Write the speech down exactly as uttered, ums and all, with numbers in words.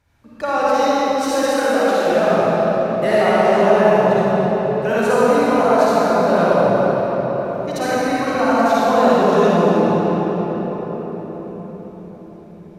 끝까지 스트레스를 받으시면 내 나중에 어려운 거죠. 그러면서 피부를 하나씩 바꿔요. 이 자기 피부를 하나씩 꺼내요.